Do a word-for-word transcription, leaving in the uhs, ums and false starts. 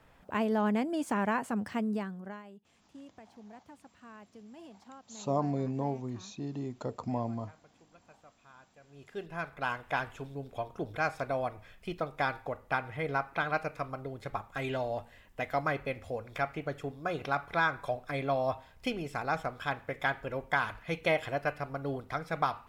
ไอลอว์นั้นมีสาระสำคัญอย่างไรที่ประชุมรัฐสภาจึงไม่เห็นชอบในวาระแรกคะ Самые новые серии как мамаจะมีขึ้นท่ามกลางการชุมนุมของกลุ่มราษฎรที่ต้องการกดดันให้รับร่างรัฐธรรมนูญฉบับไอลอว์แต่ก็ไม่เป็นผลครับที่ประชุมไม่รับร่างของไอลอว์ที่มีสาระสำคัญเป็นการเปิดโอกาสให้แก้ไขรัฐธรรมนูญทั้งฉบับ